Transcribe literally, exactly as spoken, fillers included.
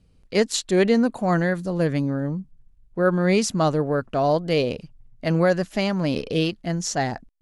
It stood in the corner of the living room, where Marie's mother worked all day, and where the family ate and sat.